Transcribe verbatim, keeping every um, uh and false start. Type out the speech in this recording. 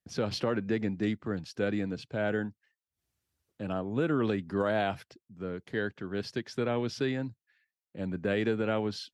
So I started digging deeper and studying this pattern. And I literally graphed the characteristics that I was seeing and the data that I was